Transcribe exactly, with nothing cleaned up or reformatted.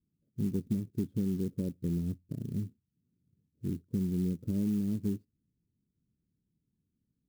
Und das macht dich schon sofort bemerkbar, ne? Ich konsumiere kaum Nachrichten.